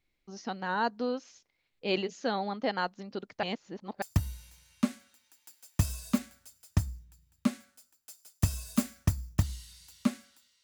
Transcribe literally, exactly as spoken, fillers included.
posicionados, eles são antenados em tudo que tá nesse.